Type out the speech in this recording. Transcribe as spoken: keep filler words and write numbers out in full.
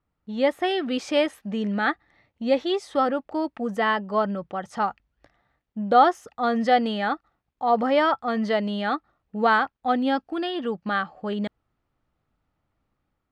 यसै विशेष दिनमा यही स्वरूपको पूजा गर्नुपर्छ। दश अञ्जनेय, अभय अञ्जनेय वा अन्य कुनै रूपमा होइन।